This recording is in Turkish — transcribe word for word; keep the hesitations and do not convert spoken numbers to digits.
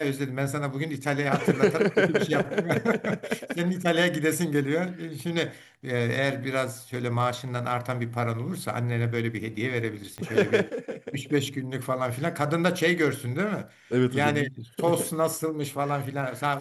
özledim. Ben sana bugün İtalya'yı hatırlatalım. Kötü bir şey yaptım. Senin İtalya'ya gidesin geliyor. E, Şimdi e, eğer biraz şöyle maaşından artan bir paran olursa annene böyle bir hediye verebilirsin. Şöyle bir üç beş günlük falan filan. Kadın da şey görsün değil mi? Evet hocam. Yani sos nasılmış falan filan.